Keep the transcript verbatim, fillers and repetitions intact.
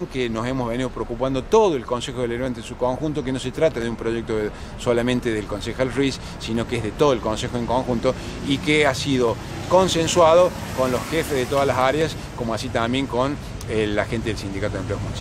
que nos hemos venido preocupando todo el Consejo Deliberante en su conjunto, que no se trata de un proyecto de, solamente del concejal Ruiz, sino que es de todo el Consejo en conjunto y que ha sido consensuado con los jefes de todas las áreas, como así también con eh, la gente del Sindicato de Empleados Municipales.